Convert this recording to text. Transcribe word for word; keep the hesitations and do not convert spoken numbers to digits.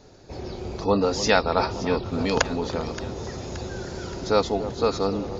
头文的西亚达拉没有没有通过这样的，这要说这时候